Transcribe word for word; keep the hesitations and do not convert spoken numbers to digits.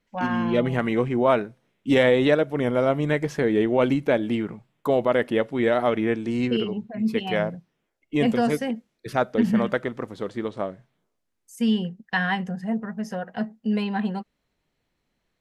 y a mis Wow. amigos igual. Y a ella le ponían la lámina que se veía igualita al libro, como para que ella pudiera abrir el Sí, libro te y chequear. entiendo. Y entonces, Entonces, exacto, ahí se ujú, nota que el profesor sí lo sabe. sí, ah, entonces el profesor, ah, me imagino